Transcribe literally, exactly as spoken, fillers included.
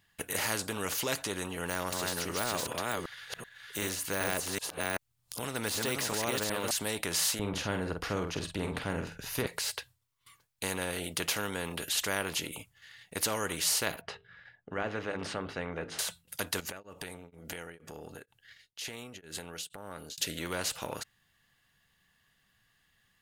has been reflected in your analysis throughout is that, that one of the mistakes a lot of analysts make is seeing China's approach as being kind of fixed in a determined strategy. It's already set, rather than something that's a developing variable that changes and responds to U S policy.